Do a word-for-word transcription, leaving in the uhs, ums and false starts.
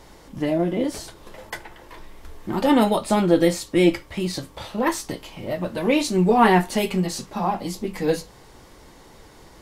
there it is. Now, I don't know what's under this big piece of plastic here, but the reason why I've taken this apart is because